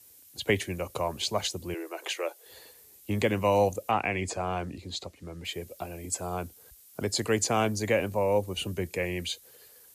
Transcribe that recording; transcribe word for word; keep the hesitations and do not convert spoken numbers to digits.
It's patreon.com slash the Blue Room Extra. You can get involved at any time. You can stop your membership at any time. And it's a great time to get involved with some big games.